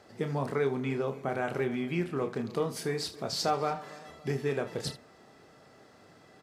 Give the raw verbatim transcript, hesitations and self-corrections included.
hemos reunido para revivir lo que entonces pasaba desde la perspectiva